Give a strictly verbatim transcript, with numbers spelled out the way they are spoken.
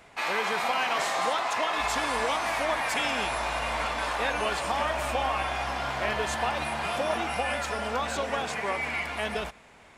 There's your finals, one twenty-two one fourteen. It was hard fought, and despite forty points from Russell Westbrook and the